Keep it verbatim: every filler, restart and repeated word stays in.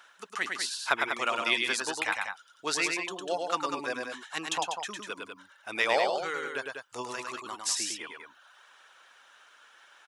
The prince, having put on the invisible cap, was able to walk among them and talk to them, and they all heard, though they could not see him.